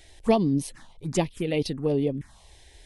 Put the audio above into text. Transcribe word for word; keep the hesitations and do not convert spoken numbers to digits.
"Crumbs!" ejaculated William.